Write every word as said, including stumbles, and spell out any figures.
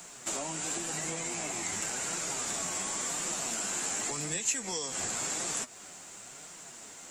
O ne ki bu?